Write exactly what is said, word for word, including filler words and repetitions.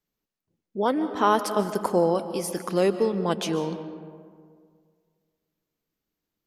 One part of the core is the global module.